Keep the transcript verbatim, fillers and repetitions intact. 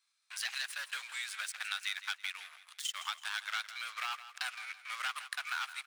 زحلفة دنقوي زبس كنا زين حبيرو تشوحات هاجرات مبراق مبراق كنا أفريقيا